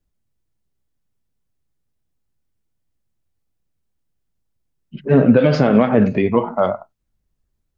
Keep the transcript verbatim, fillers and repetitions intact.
ده, ده مثلا واحد بيروح